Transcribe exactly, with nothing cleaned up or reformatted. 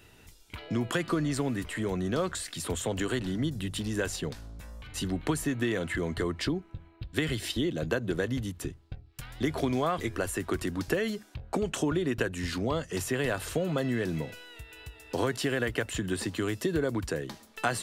Nous préconisons des tuyaux en inox qui sont sans durée limite d'utilisation. Si vous possédez un tuyau en caoutchouc, vérifiez la date de validité. L'écrou noir est placé côté bouteille, contrôlez l'état du joint et serrez à fond manuellement. Retirez la capsule de sécurité de la bouteille.